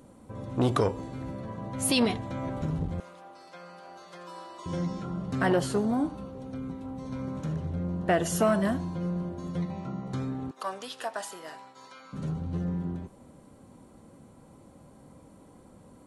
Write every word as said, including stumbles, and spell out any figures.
Nico. Sime. A lo sumo, persona con discapacidad.